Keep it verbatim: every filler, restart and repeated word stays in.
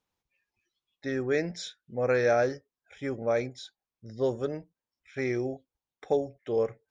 Duwynt, moreau, rhywfaint, ddwfn, rhyw, powdwr.